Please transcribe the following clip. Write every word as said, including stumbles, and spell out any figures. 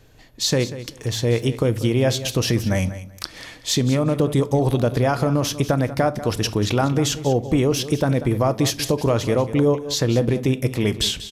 σε, σε οίκο ευγυρίας στο Σίδνεϊ. Σημειώνεται ότι ο ογδοντατριάχρονος ήταν κάτοικος της Κουισλάνδης, ο οποίος ήταν επιβάτης στο κρουαζιερόπλοιο Celebrity Eclipse.